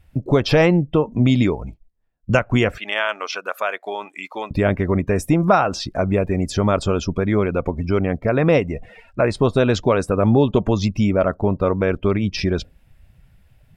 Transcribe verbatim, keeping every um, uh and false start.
cinquecento milioni. Da qui a fine anno c'è da fare con i conti anche con i test invalsi, avviati a inizio marzo alle superiori e da pochi giorni anche alle medie. La risposta delle scuole è stata molto positiva, racconta Roberto Ricci,